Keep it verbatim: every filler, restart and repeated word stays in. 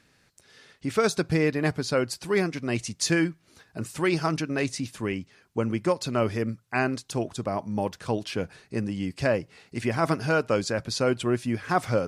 He first appeared in episodes three hundred eighty-two and three hundred eighty-three when we got to know him and talked about mod culture in the U K. If you haven't heard those episodes, or if you have heard